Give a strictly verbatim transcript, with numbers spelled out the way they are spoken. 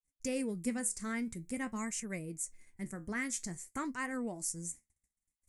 Day will give us time to get up our charades, and for Blanche to thump at her waltzes.